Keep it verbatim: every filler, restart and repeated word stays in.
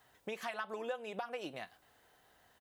มีใครรับรู้เรื่องนี้บ้างได้อีกเนี่ย